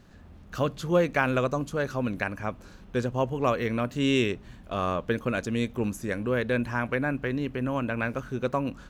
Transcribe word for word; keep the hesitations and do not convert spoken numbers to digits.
เขาช่วยกันเราก็ต้องช่วยเขาเหมือนกันครับโดยเฉพาะพวกเราเองเนาะที่เอ่อเป็นคนอาจจะมีกลุ่มเสี่ยงด้วยเดินทางไปนั่นไปนี่ไปโน่นดังนั้นก็คือก็ต้อง